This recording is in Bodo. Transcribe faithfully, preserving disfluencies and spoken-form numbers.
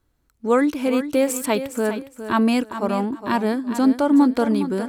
वर्ल्ड हेरिटेज साइटफोर आमेर खरं आरो जन्तर मन्तरनिबो